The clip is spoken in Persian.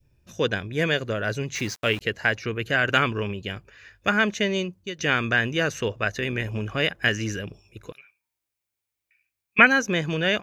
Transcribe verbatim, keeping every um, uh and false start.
خودم یه مقدار از اون چیزهایی که تجربه کردم رو میگم و همچنین یه جمع‌بندی از صحبت‌های مهمون‌های عزیزمون میکنم. من از مهمونای